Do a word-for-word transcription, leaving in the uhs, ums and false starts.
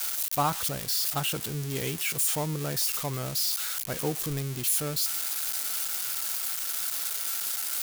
Barclays ushered in the age of formalized commerce by opening the first